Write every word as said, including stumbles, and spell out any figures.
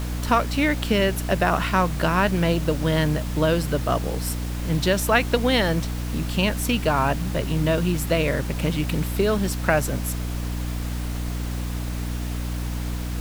Talk to your kids about how God made the wind that blows the bubbles. And just like the wind, you can't see God, but you know He's there because you can feel His presence